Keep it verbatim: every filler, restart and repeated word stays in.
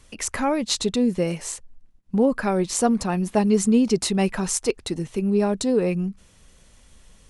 takes courage to do this. More courage sometimes than is needed to make us stick to the thing we are doing.